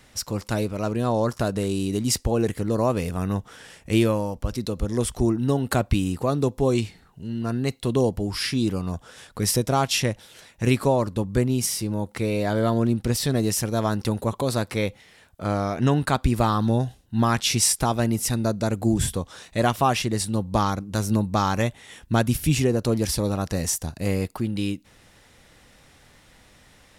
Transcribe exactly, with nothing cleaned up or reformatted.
ascoltai per la prima volta dei, degli spoiler che loro avevano e io, patito per lo school, non capii. Quando poi un annetto dopo uscirono queste tracce, ricordo benissimo che avevamo l'impressione di essere davanti a un qualcosa che uh, non capivamo, ma ci stava iniziando a dar gusto. Era facile snobbar, da snobbare, ma difficile da toglierselo dalla testa, e quindi